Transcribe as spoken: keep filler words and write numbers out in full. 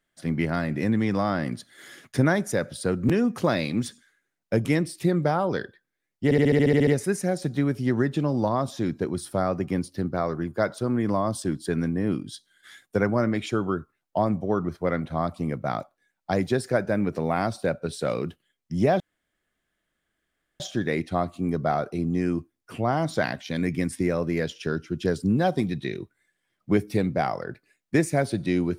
behind enemy lines. Tonight's episode, new claims against Tim Ballard. Yeah, yeah, yeah, yeah, yes, this has to do with the original lawsuit that was filed against Tim Ballard. We've got so many lawsuits in the news that I want to make sure we're on board with what I'm talking about. I just got done with the last episode yesterday talking about a new class action against the L D S Church, which has nothing to do with Tim Ballard. This has to do with